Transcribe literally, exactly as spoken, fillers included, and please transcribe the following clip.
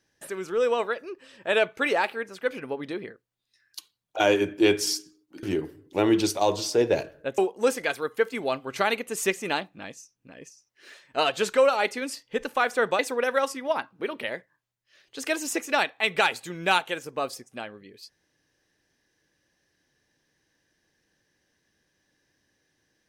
It was really well written and a pretty accurate description of what we do here. Uh, it, it's you. Let me just, I'll just say that. That's, oh, listen, guys, we're at fifty-one. We're trying to get to sixty-nine. Nice, nice. Uh, just go to iTunes, hit the five-star button or whatever else you want. We don't care. Just get us to sixty-nine. And guys, do not get us above sixty-nine reviews.